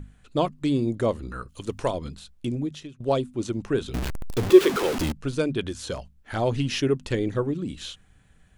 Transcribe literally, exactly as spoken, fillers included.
Not being governor of the province in which his wife was imprisoned, a difficulty presented itself how he should obtain her release.